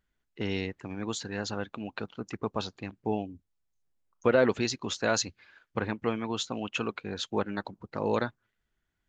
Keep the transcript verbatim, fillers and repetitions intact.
Eh, también me gustaría saber como qué otro tipo de pasatiempo fuera de lo físico usted hace. Por ejemplo, a mí me gusta mucho lo que es jugar en la computadora.